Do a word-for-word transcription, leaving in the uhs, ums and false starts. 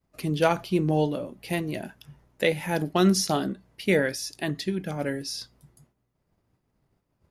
Kinjaki Molo, Kenya; they had one son, Pierce, and two daughters.